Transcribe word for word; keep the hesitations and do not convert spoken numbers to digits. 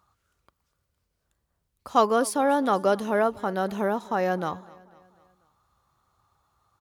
খগচৰ নগধৰ ফনধৰ শয়ন